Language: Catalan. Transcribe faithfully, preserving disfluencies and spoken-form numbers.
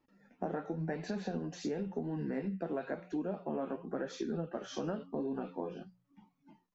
La recompensa s'anuncien comunament per la captura o la recuperació d'una persona o d'una cosa.